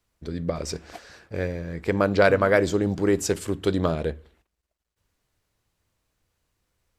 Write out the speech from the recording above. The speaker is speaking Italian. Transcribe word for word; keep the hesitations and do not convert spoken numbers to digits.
di base, eh, che mangiare magari solo in purezza il frutto di mare.